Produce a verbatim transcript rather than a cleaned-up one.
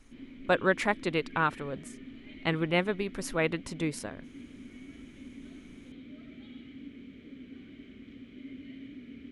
but retracted it afterwards, and would never be persuaded to do so.